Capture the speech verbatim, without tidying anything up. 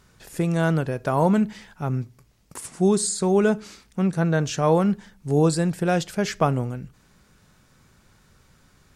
Fingern oder Daumen am Fußsohle und kann dann schauen, wo sind vielleicht Verspannungen.